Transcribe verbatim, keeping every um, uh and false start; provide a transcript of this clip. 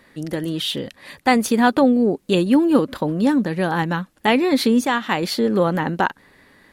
名的历史，但其他动物也拥有同样的热爱吗？来认识一下海狮罗南吧。